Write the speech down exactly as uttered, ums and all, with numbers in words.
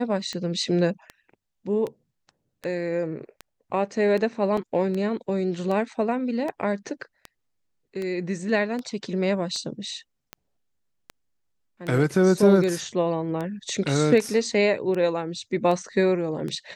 başladım şimdi. Bu eee A T V'de falan oynayan oyuncular falan bile artık eee, dizilerden çekilmeye başlamış. Hani Evet evet sol evet. görüşlü olanlar. Çünkü Evet. sürekli şeye uğruyorlarmış, bir baskıya uğruyorlarmış.